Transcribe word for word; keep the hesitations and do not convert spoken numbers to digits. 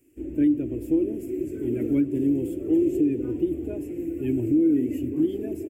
treinta personas, en la cual tenemos once deportistas, tenemos nueve disciplinas.